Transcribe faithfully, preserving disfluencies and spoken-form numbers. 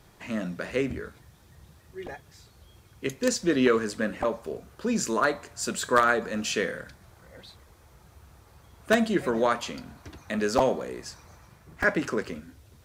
hand behavior. Relax. If this video has been helpful, please like, subscribe, and share. Thank you for watching, and as always, happy clicking.